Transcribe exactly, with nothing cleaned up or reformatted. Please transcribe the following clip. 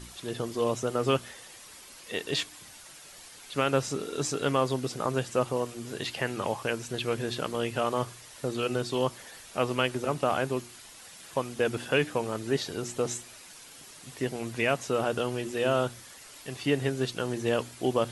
nicht und sowas sind. Also ich ich meine, das ist immer so ein bisschen Ansichtssache und ich kenne auch jetzt nicht wirklich Amerikaner persönlich so. Also mein gesamter Eindruck von der Bevölkerung an sich ist, dass deren Werte halt irgendwie sehr, in vielen Hinsichten irgendwie sehr oberflächlich